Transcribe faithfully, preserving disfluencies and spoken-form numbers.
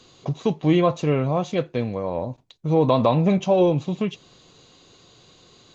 국소 부위 마취를 하시겠다는 거야. 그래서 난 난생 처음 수술